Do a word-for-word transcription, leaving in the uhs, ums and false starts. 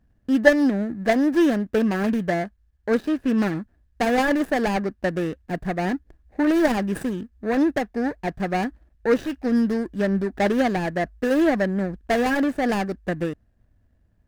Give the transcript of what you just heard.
ಇದನ್ನು ಗಂಜಿಯಂತೆ ಮಾಡಿದ ಒಶಿಫಿಮ ತಯಾರಿಸಲಾಗುತ್ತದೆ ಅಥವಾ ಹುಳಿಯಾಗಿಸಿ ಒಂಟಕು ಅಥವಾ ಒಶಿಕುಂದು ಎಂದು ಕರೆಯಲಾದ ಪೇಯವನ್ನು ತಯಾರಿಸಲಾಗುತ್ತದೆ.